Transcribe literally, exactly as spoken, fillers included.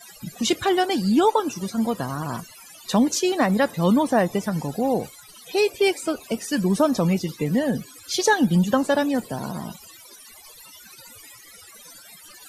구십팔 년에 이억 원 주고 산 거다. 정치인 아니라 변호사 할 때 산 거고 케이티엑스 노선 정해질 때는 시장이 민주당 사람이었다.